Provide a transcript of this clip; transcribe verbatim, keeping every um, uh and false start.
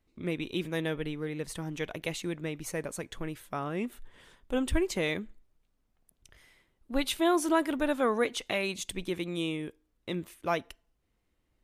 maybe, even though nobody really lives to one hundred, I guess you would maybe say that's like twenty-five. But I'm twenty-two, which feels like a bit of a rich age to be giving you, inf- like,